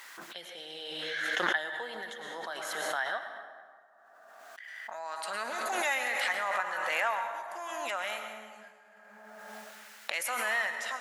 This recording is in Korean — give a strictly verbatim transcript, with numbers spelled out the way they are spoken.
대해 좀 알고 있는 정보가 있을까요? 어, 저는 홍콩 여행을 다녀와 봤는데요. 홍콩 여행에서는 참